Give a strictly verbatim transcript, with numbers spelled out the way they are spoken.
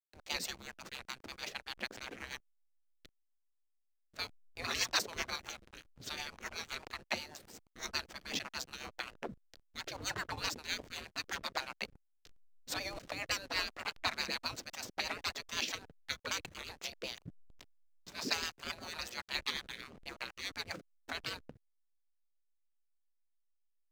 in case you want to fill the information matrix for it. So usually this will get open. So your model M contains all the information is now filled. What you want to do is now fill the probability. So you feed in the predictor variables, which is parent education, public, and G P A. So say N one is your data now. You will type in your pattern.